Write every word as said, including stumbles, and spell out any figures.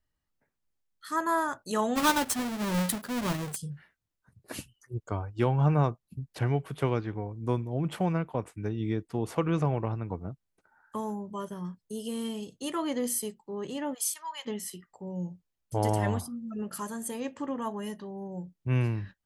하나, 영 하나 차이면 엄청 큰 거 알지? 그러니까 영 하나 잘못 붙여가지고 넌 엄청 혼날 것 같은데 이게 또 서류상으로 하는 거면? 어, 맞아. 이게 일억이 될 수 있고, 일억이 십억이 될 수 있고, 진짜 잘못 와, 신고하면 가산세 일 퍼센트라고 해도 음.